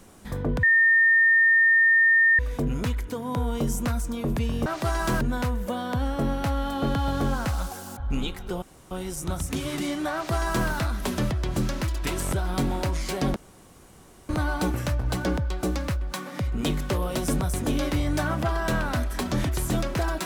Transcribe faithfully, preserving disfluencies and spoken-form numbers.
Никто из нас не виноват. Никто из нас не виноват. Ты замужем. Никто из нас не виноват. Все так